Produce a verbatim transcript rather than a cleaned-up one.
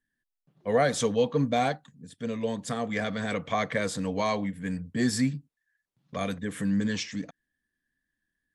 All right, so welcome back. It's been a long time. We haven't had a podcast in a while. We've been busy, a lot of different ministry